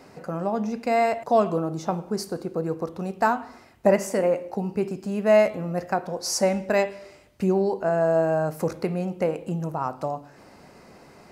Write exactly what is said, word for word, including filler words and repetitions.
tecnologiche colgono, diciamo, questo tipo di opportunità per essere competitive in un mercato sempre più eh, fortemente innovato.